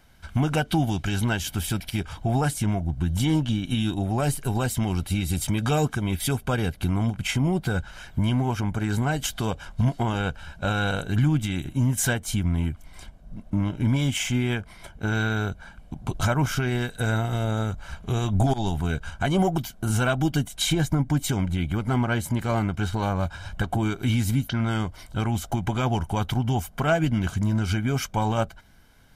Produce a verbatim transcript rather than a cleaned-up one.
Мы готовы признать, что все-таки у власти могут быть деньги, и у власть, власть может ездить с мигалками, и все в порядке. Но мы почему-то не можем признать, что э, э, люди инициативные, имеющие э, хорошие э, э, головы, они могут заработать честным путем деньги. Вот нам Раиса Николаевна прислала такую язвительную русскую поговорку: от трудов праведных не наживешь палат